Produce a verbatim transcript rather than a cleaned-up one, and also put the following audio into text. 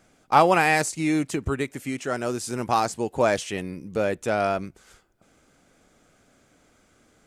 I want to ask you to predict the future. I know this is an impossible question, but um,